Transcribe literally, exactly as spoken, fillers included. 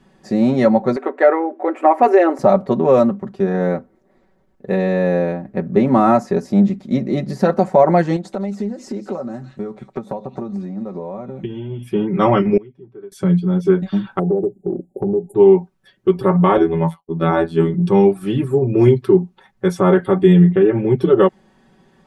Sim, é uma coisa que eu quero continuar fazendo, sabe? Todo ano, porque é, é bem massa, e assim, de, que- e, e de certa forma a gente também se recicla, né? Ver o que, que o pessoal tá produzindo agora. Sim, sim. Não, é muito interessante, né? Você, Sim. agora, eu- como eu tô, eu trabalho numa faculdade, eu- então eu vivo muito essa área acadêmica e é muito legal.